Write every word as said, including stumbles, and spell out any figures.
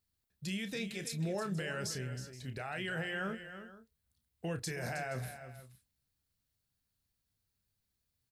Do you think, Do you it's, think more it's embarrassing more embarrassing to dye your hair or to, or to have, have